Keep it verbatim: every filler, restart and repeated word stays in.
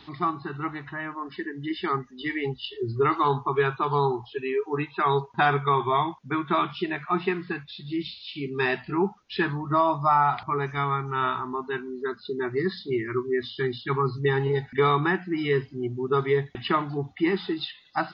łączące drogę krajową siedemdziesiąt dziewięć z drogą powiatową, czyli ulicą Targową. Był to odcinek osiemset trzydzieści metrów. Przebudowa polegała na modernizacji nawierzchni, również częściowo zmianie geometrii jezdni, budowie ciągów pieszych,